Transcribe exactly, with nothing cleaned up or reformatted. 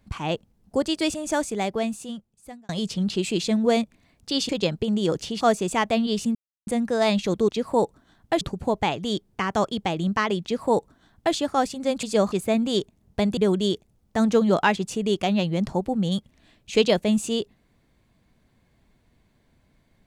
牌。国际最新消息来关心，香港疫情持续升温，继确诊病例有七号写下单日新增个案首度之后，二十突破百例，达到一百零八例之后，二十号新增十九十三例，本地六例，当中有二十七例感染源头不明。学者分析，